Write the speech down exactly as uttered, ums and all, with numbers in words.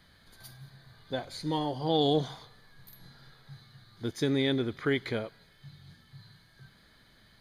that small hole that's in the end of the pre-cup.